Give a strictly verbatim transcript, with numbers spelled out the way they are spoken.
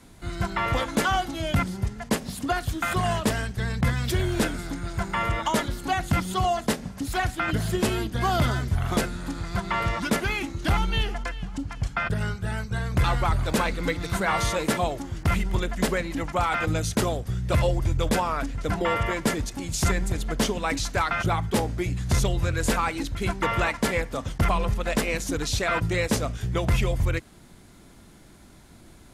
With onions, special sauce, cheese, on the special sauce, sesame seed bun. The beat, dummy. I rock the mic and make the crowd say ho. People, if you ready to ride, then let's go. The older the wine, the more vintage. Each sentence mature like stock dropped on beat. Soul at its highest peak, the Black Panther. Calling for the answer, the shadow dancer. No cure for the